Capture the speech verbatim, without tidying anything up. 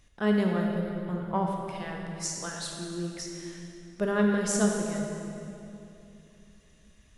I know I've been an awful cad these last few weeks, but I'm myself again.